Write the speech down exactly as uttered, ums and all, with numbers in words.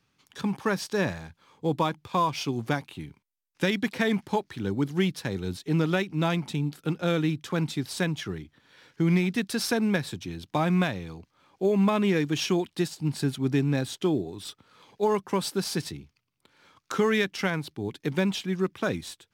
compressed air, or by partial vacuum. They became popular with retailers in the late nineteenth and early twentieth century who needed to send messages by mail or money over short distances within their stores or across the city. Courier transport eventually replaced